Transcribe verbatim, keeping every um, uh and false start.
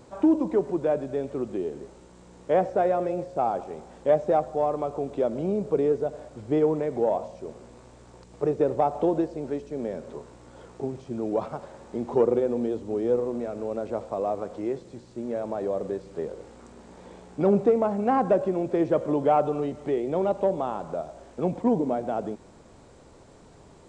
tudo que eu puder de dentro dele. Essa é a mensagem, essa é a forma com que a minha empresa vê o negócio. Preservar todo esse investimento. Continuar em correr no mesmo erro, minha nona já falava que este sim é a maior besteira. Não tem mais nada que não esteja plugado no I P, não na tomada. Eu não plugo mais nada em